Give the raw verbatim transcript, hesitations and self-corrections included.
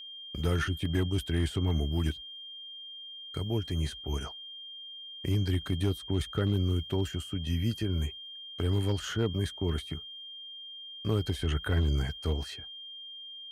Дальше тебе быстрее самому будет». Кобольд и не спорил. Индрик идет сквозь каменную толщу с удивительной, прямо волшебной скоростью. Но это все же каменная толща.